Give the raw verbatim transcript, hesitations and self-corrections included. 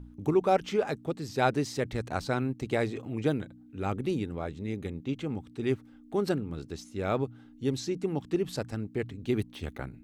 گلوکار چھِ اَکہِ کھۄتہٕ زِیٛادٕ سٮ۪ٹ ہٮ۪تھ آسان تِکیٛازِ اوٚنٛگجن لاگنہٕ یِنہٕ واجیٚنہِ گھنٹی چھِ مُختٔلِف کُنٛزن منٛز دٔستِیاب، ییٚمہِ سۭتۍ تِم مُختٔلِف سطحن پٮ۪ٹھ گٮ۪وِتھ چھِ ہٮ۪کان۔